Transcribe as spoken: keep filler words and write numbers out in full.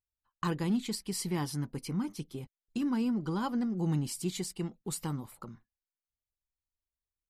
органически связано по тематике и моим главным гуманистическим установкам.